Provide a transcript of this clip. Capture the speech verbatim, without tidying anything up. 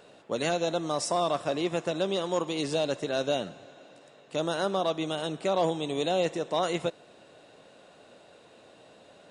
ولهذا لما صار خليفة لم يأمر بإزالة الأذان، كما أمر بما أنكره من ولاية طائفة